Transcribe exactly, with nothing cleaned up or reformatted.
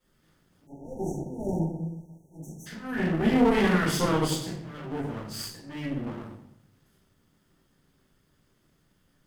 At the time, reorient ourselves to God with us, Emmanuel.